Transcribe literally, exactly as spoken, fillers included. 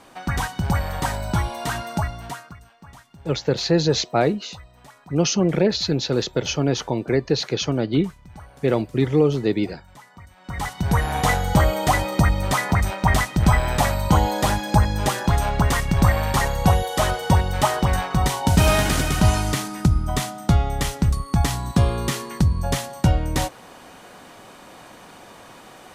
Els tercers espais no són res sense les persones concretes que són allí per a omplir-los de vida.